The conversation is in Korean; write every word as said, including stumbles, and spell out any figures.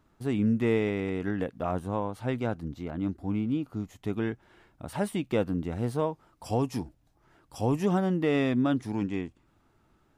그래서 임대를 놔서 살게 하든지 아니면 본인이 그 주택을 살 수 있게 하든지 해서 거주, 거주하는 데만 주로 이제